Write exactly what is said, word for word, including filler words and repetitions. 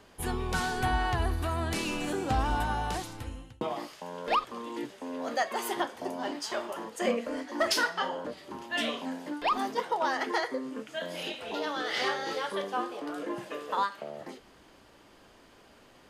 我等在这等很久了，这里。对。大家晚安。大家晚安。你要睡高点吗？好啊。